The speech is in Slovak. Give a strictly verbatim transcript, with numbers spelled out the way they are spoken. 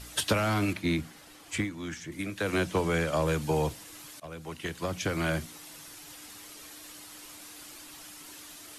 stránky, či už internetové, alebo, alebo tie tlačené.